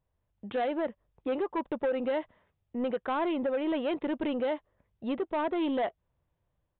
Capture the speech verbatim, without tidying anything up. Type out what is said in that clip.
Driver, எங்க கூப்பிட்டு போறீங்க? நீங்க காரை இந்த வழியில ஏன் திருப்புறீங்க? இது பாதை இல்ல.